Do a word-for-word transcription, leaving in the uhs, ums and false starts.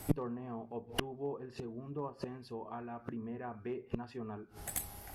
En el torneo obtuvo el segundo ascenso a la Primera B Nacional.